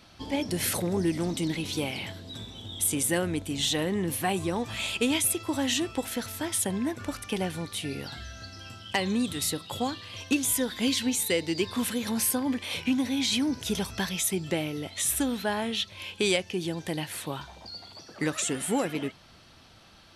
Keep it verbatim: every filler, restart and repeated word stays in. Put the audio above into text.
Paix de front le long d'une rivière. Ces hommes étaient jeunes, vaillants et assez courageux pour faire face à n'importe quelle aventure. Amis de surcroît, ils se réjouissaient de découvrir ensemble une région qui leur paraissait belle, sauvage et accueillante à la fois. Leurs chevaux avaient le